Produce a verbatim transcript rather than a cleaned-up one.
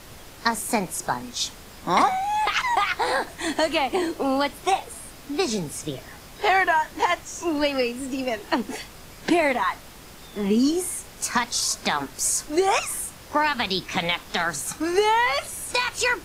A scent sponge. Huh? Okay, what's this? Vision sphere. Peridot, that's... Wait, wait, Steven. Peridot. These? Touch stumps. This? Gravity connectors. This? That's your